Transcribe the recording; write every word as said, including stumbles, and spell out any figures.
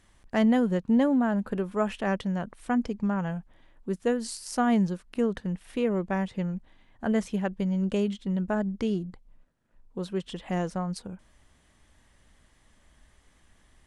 I know that no man could have rushed out in that frantic manner, with those signs of guilt and fear about him, unless he had been engaged in a bad deed, was Richard Hare's answer.